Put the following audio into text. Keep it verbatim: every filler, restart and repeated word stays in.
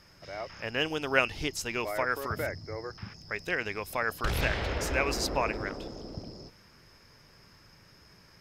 And then when the round hits, they go fire, fire for, for effect. Over. Right there, they go fire for effect. So that was a spotting round.